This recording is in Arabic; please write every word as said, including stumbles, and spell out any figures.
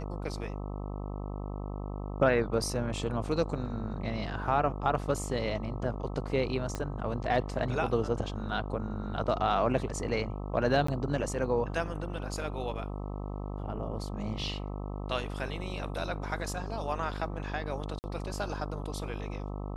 هكون كسبان. طيب بس مش المفروض اكون يعني هعرف اعرف بس يعني انت اوضتك فيها ايه مثلا، او انت قاعد في انهي اوضه لا، بالظبط عشان اكون أط- اقول لك الاسئله يعني، ولا ده من ضمن الاسئله جوه؟ ده من ضمن الاسئله جوه بقى. خلاص ماشي. طيب خليني ابدا لك بحاجه سهله، وانا هخمن حاجه وانت تفضل تسال لحد ما توصل للاجابه.